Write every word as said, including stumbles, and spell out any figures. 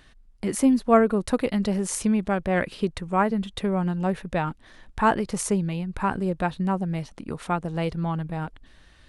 It seems Warrigal took it into his semi-barbaric head to ride into Turon and loaf about, partly to see me and partly about another matter that your father laid him on about.